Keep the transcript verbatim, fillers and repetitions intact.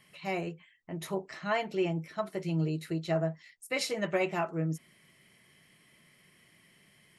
okay and talk kindly and comfortingly to each other, especially in the breakout rooms.